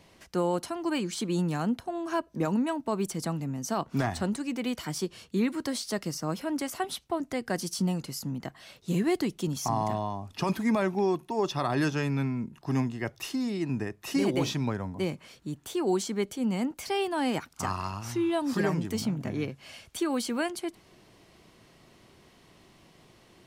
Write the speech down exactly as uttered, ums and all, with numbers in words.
또 천구백육십이 년 통합명명법이 제정되면서 네. 전투기들이 다시 일부터 시작해서 현재 삼십 번대까지 진행이 됐습니다. 예외도 있긴 있습니다. 아, 전투기 말고 또 잘 알려져 있는 군용기가 T인데 티 오십 뭐 이런 거. 네, 이 티 오십의 T는 트레이너의 약자, 아, 훈련기라는 뜻입니다. 네. 예, 티 오십은 최